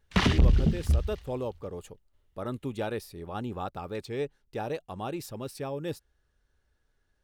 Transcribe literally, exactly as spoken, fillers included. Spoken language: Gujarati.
દર વખતે સતત ફોલો અપ કરો છો, પરંતુ જ્યારે સેવાની વાત આવે છે, ત્યારે અમારી સમસ્યાઓને